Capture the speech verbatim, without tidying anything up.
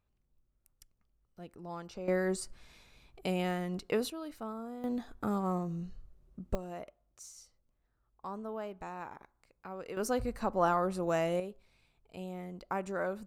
like lawn chairs, and it was really fun. Um, but on the way back, I, it was like a couple hours away, and I drove